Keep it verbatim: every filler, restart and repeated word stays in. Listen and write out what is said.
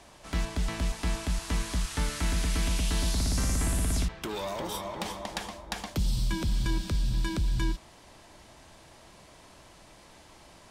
Du auch?